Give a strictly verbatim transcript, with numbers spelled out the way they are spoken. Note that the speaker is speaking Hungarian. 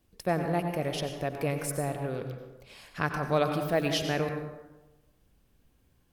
ötven legkeresettebb gengszterről. Hát, ha valaki felismer ott...